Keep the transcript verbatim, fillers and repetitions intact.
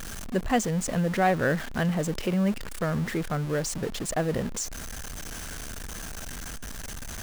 The peasants and the driver unhesitatingly confirmed Trifon Borisovich's evidence.